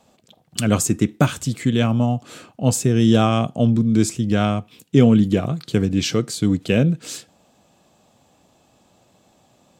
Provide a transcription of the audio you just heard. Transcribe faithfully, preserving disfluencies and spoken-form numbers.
Alors c'était particulièrement en Serie A, en Bundesliga et en Liga qu'il y avait des chocs ce week-end.